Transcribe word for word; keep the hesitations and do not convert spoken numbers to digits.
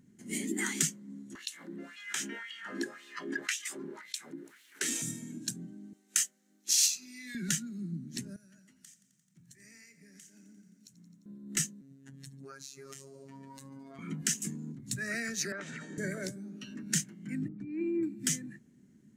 Midnight. What's your pleasure, girl? In the evening.